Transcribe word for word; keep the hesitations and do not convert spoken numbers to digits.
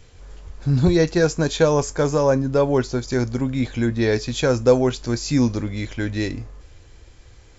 Ну я тебе сначала сказала недовольство всех других людей, а сейчас довольство сил других людей.